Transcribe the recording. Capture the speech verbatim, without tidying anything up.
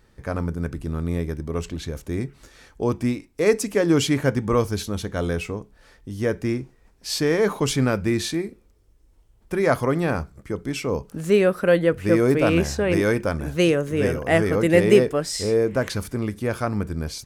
κάναμε την επικοινωνία για την πρόσκληση αυτή, ότι έτσι κι αλλιώς είχα την πρόθεση να σε καλέσω, γιατί σε έχω συναντήσει τρία χρόνια πιο πίσω. Δύο χρόνια πιο δύο πίσω. Ήτανε, δύο ήτανε. Δύο, δύο. δύο. Έχω δύο, την okay. εντύπωση. Ε, εντάξει, αυτή την ηλικία χάνουμε την αίσθηση